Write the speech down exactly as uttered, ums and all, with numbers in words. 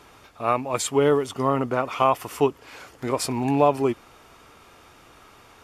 Um, I swear it's grown about half a foot. We've got some lovely